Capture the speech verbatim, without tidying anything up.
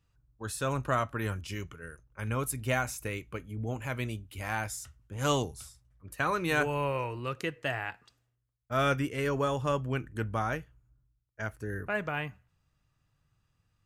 We're selling property on Jupiter. I know it's a gas state, but you won't have any gas bills. I'm telling you. Whoa, look at that. Uh, the A O L hub went goodbye after... Bye-bye.